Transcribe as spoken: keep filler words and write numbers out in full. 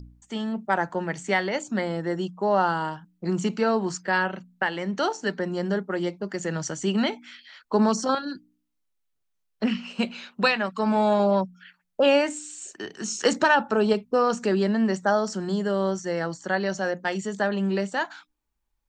casting para comerciales, me dedico a, en principio, buscar talentos dependiendo del proyecto que se nos asigne. Como son, bueno, como es, es es para proyectos que vienen de Estados Unidos, de Australia, o sea, de países de habla inglesa.